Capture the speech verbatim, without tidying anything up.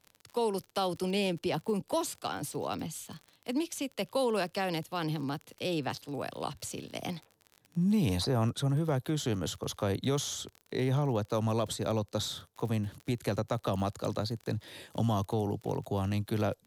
kouluttautuneempia kuin koskaan Suomessa. Et miksi sitten kouluja käyneet vanhemmat eivät lue lapsilleen? Niin, se on, se on hyvä kysymys, koska jos ei halua, että oma lapsi aloittaisi kovin pitkältä takamatkalta sitten omaa koulupolkua, niin kyllä